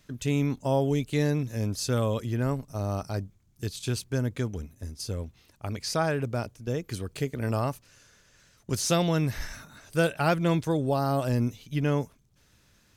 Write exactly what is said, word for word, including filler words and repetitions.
team all weekend, and so you know, uh, I it's just been a good one, and so I'm excited about today because we're kicking it off with someone that I've known for a while, and you know,